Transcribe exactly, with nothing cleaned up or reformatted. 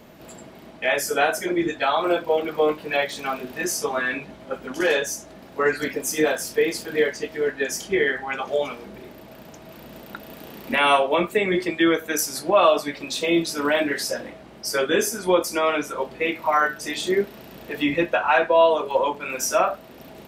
Okay, so that's going to be the dominant bone-to-bone connection on the distal end of the wrist, whereas we can see that space for the articular disc here where the ulna would be. Now, one thing we can do with this as well is we can change the render setting. So this is what's known as the opaque hard tissue. If you hit the eyeball, it will open this up.